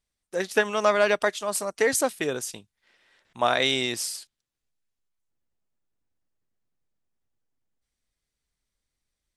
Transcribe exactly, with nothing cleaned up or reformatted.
A gente terminou, na verdade, a parte nossa na terça-feira, assim. Mas.